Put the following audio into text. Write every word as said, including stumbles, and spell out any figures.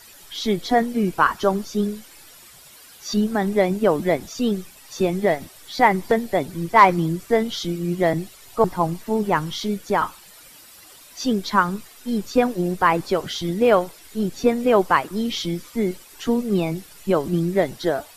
世称律法中心。其门人有忍信、贤忍、善尊等一代名僧十余人，共同敷扬施教。庆长一千五百九十六、一千六百一十四初年，有名忍者，